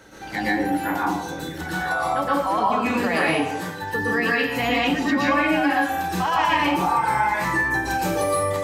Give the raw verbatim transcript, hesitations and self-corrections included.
And then in the house. Oh, you great. It was a great day. Thanks for joining us. Bye. Bye.